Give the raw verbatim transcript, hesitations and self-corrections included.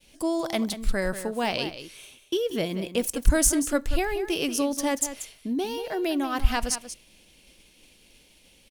and prayerful way, even if the person preparing the Exultet may or may not have a